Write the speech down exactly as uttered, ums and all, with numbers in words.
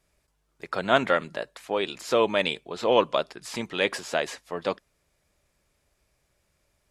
The conundrum that foiled so many was all but a simple exercise for Doctor